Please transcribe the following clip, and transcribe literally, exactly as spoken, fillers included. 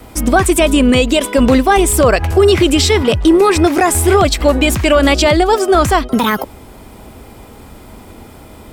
двадцать один на Эгерском бульваре сорок. У них и дешевле, и можно в рассрочку без первоначального взноса. Драку.